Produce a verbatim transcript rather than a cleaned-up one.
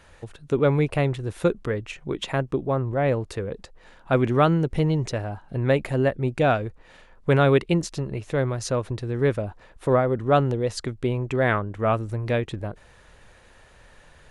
that when we came to the footbridge, which had but one rail to it, I would run the pin into her and make her let me go, when I would instantly throw myself into the river, for I would run the risk of being drowned rather than go to that.